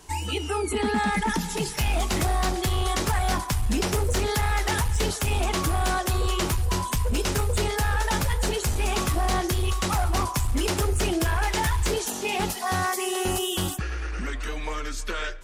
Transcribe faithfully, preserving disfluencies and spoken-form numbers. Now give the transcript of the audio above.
Make your money stack.